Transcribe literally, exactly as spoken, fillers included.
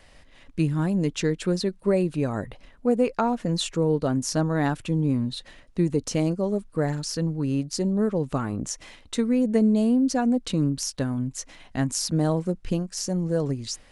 Behind the church was a graveyard, where they often strolled on summer afternoons through the tangle of grass and weeds and myrtle vines to read the names on the tombstones and smell the pinks and lilies